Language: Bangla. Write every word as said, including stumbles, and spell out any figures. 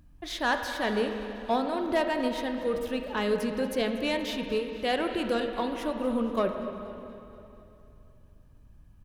দু হাজার সাত সালে অনণ্ডাগা নেশন কর্তৃক আয়োজিত চ্যাম্পিয়নশিপে তেরোটি দল অংশগ্রহণ করে।